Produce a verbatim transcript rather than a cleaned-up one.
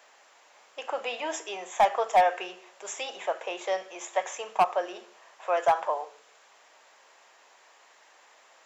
It could be used in psychotherapy to see if a patient is flexing properly, for example.